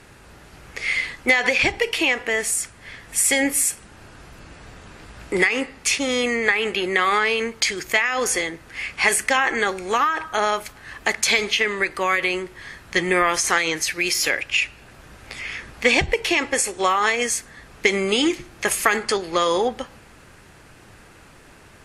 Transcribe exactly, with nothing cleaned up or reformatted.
Now the hippocampus, since nineteen ninety-nine, two thousand, has gotten a lot of attention regarding the neuroscience research. The hippocampus lies beneath the frontal lobe